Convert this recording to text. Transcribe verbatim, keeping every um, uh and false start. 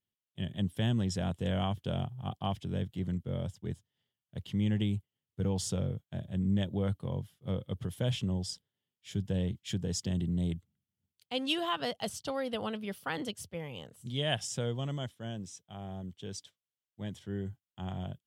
you know, and families out there after after they've given birth with a community, but also a, a network of, uh, of professionals should they should they stand in need. And you have a, a story that one of your friends experienced. Yeah, so one of my friends um, just went through uh,